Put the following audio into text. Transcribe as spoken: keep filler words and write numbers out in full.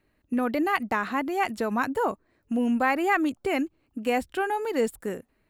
ᱱᱚᱸᱰᱮᱱᱟᱜ ᱰᱟᱦᱟᱨ ᱨᱮᱭᱟᱜ ᱡᱚᱢᱟᱜ ᱫᱚ ᱢᱩᱢᱵᱟᱭ ᱨᱮᱭᱟᱜ ᱢᱤᱫᱴᱟᱝ ᱜᱮᱥᱴᱨᱳᱱᱚᱢᱤ ᱨᱟᱹᱥᱠᱟᱹ ᱾